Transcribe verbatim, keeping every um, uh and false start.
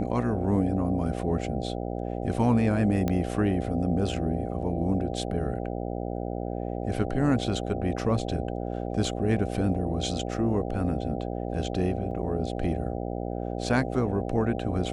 utter ruin on my fortunes. If only I may be free from the misery of a wounded spirit. If appearances could be trusted, this great offender was as true a penitent as David or as Peter. Sackville reported to his